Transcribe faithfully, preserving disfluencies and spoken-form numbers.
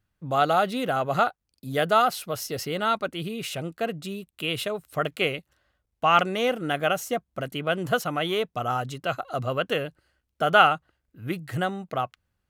बालाजीरावः यदा स्वस्य सेनापतिः शङ्कर्जी केशव् फड्के पार्र्नेर् नगरस्य प्रतिबन्धसमये पराजितः अभवत् तदा विघ्नं प्राप्तम्।